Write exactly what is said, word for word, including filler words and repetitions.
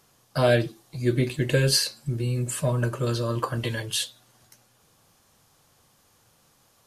are ubiquitous, being found across all continents.